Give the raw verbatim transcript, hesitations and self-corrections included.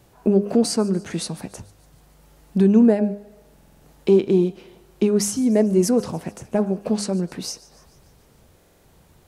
où on consomme le plus, en fait, de nous-mêmes et, et, et aussi même des autres, en fait, là où on consomme le plus.